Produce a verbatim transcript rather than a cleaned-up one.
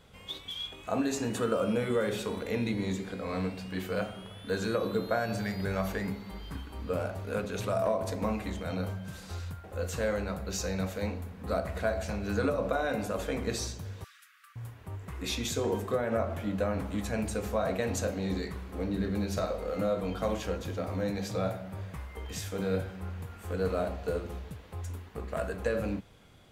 I'm listening to a lot of new wave sort of indie music at the moment, to be fair. There's a lot of good bands in England, I think. But they're just like Arctic Monkeys, man. They're, they're tearing up the scene, I think. Like the Klaxons, there's a lot of bands. I think it's, it's you sort of growing up, you don't, you tend to fight against that music when you're living in like an urban culture, do you know what I mean? It's like, it's for the, for the like the, like the Devon